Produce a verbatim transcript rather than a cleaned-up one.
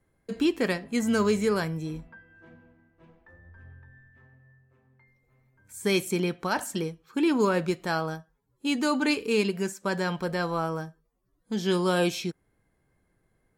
Питера из Новой Зеландии. Сесили Парсли в хлеву обитала и добрый эль господам подавала. Желающих